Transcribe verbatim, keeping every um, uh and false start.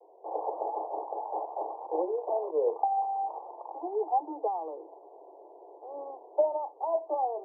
Three hundred. Three hundred dollars. Mm, pero okay.